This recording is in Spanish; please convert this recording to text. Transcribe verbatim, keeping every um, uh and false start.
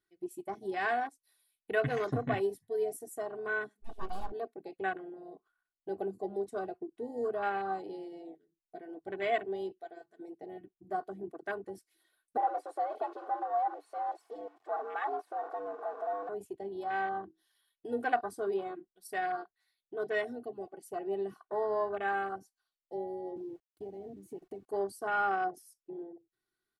visitas guiadas. Creo que en otro país pudiese ser más favorable porque, claro, no, no conozco mucho de la cultura, eh, para no perderme y para también tener datos importantes. Pero me sucede que aquí cuando voy a museos y por mala suerte me encuentro una visita guiada, nunca la paso bien. O sea, no te dejan como apreciar bien las obras o quieren decirte cosas mm,